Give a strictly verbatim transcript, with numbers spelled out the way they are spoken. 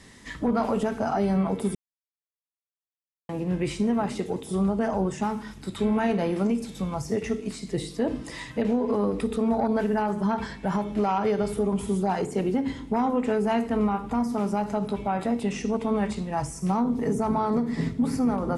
Buradan Ocak ayının otuz yirmi beşinde başlayıp otuzunda da oluşan tutulmayla, yılın ilk tutulmasıyla çok içi dıştı. Ve bu tutulma onları biraz daha rahatlığa ya da sorumsuzluğa itebilir. Boğa burcu özellikle Mart'tan sonra zaten toparlayacağı için Şubat onlar için biraz sınav zamanı. Bu sınavı da